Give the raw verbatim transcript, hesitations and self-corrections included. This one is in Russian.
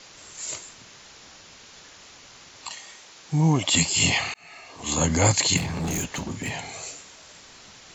мультики загадки на ютубе